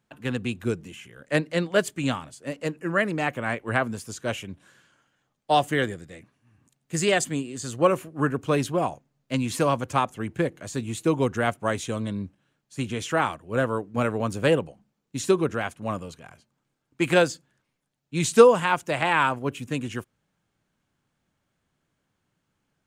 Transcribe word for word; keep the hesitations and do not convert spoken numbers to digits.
going to be good this year. And and let's be honest. And, and Randy Mack and I were having this discussion off air the other day because he asked me, he says, what if Ritter plays well and you still have a top three pick? I said, you still go draft Bryce Young and C J Stroud, whatever, whatever one's available. You still go draft one of those guys because you still have to have what you think is your